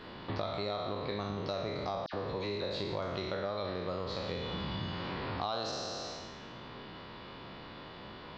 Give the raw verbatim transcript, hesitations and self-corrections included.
ताकि आप लोग के मन मुताबिक आप लोग को एक अच्छी क्वालिटी का डॉग अवेलेबल हो सके। आज